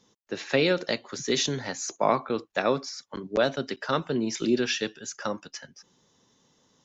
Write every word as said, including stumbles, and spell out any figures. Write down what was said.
The failed acquisition has sparked doubts on whether the company's leadership is competent.